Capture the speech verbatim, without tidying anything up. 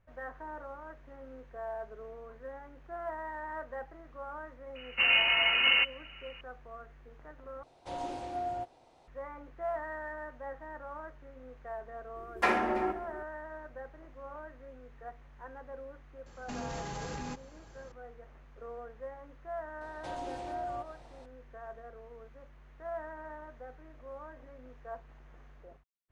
Да хорошенька, друженька, да пригоженька, узкие сапожки козло. Женька, да хорошенька, дороженька, да пригоженька, а на дорожке палатка тиховая. Роженька, да хорошенька, дороженька, да пригоженька.